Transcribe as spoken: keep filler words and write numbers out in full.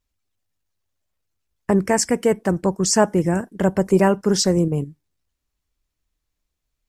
En cas que aquest tampoc ho sàpiga, repetirà el procediment.